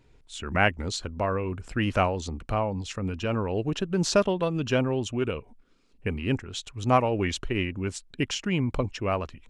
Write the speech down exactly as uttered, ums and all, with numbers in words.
Sir Magnus had borrowed three thousand pounds from the general, which had been settled on the general's widow, and the interest was not always paid with extreme punctuality.